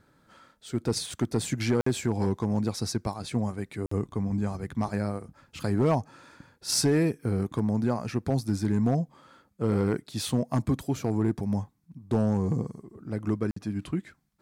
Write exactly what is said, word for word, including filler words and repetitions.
ce que t'as, ce que t'as suggéré sur euh, comment dire sa séparation avec euh, comment dire avec Maria Shriver, c'est euh, comment dire, je pense des éléments euh, qui sont un peu trop survolés pour moi dans euh, la globalité du truc.